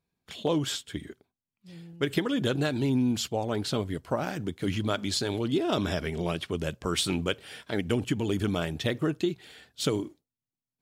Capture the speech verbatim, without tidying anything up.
close to you. Mm. But Kimberly, doesn't that mean swallowing some of your pride? Because you might be saying, well, yeah, I'm having lunch with that person, but I mean, don't you believe in my integrity? So